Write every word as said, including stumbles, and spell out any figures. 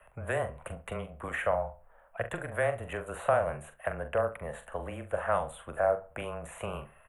Then, continued Bouchon, I took advantage of the silence and the darkness to leave the house without being seen.